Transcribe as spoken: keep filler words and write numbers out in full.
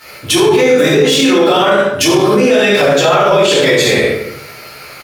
જો કે વિદેશી રોકાણ જોખમી અને ખર્ચાળ હોઈ શકે છે.